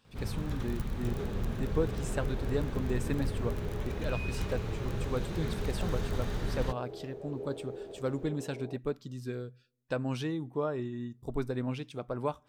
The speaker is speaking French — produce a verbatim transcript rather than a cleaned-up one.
Des, des, des potes qui servent de T D M comme des S M S, tu vois. Et alors que si tu, tu vois toutes les notifications, bah, tu vas plus savoir à qui répondre ou quoi. Tu vas, tu vas louper le message de tes potes qui disent euh, t'as mangé ou quoi et ils te proposent d'aller manger, tu vas pas le voir.